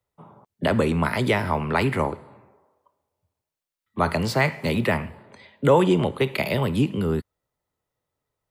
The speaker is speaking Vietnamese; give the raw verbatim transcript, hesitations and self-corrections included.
đã bị Mã Gia Hồng lấy rồi. Và cảnh sát nghĩ rằng đối với một cái kẻ mà giết người